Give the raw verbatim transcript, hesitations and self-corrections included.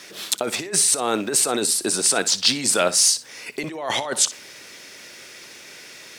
of his son, this son is, is a son, it's Jesus, into our hearts.